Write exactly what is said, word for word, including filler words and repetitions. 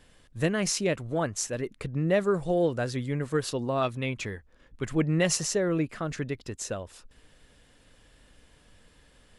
then I see at once that it could never hold as a universal law of nature, but would necessarily contradict itself.